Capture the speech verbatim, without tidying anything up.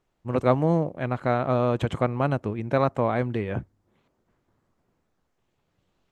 Menurut kamu enak, eh, cocokan mana tuh? Intel atau A M D ya?